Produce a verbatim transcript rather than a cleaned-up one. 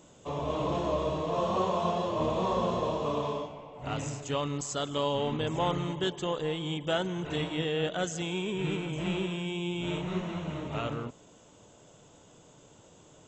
از جان سلام من به تو ای بنده عزیز.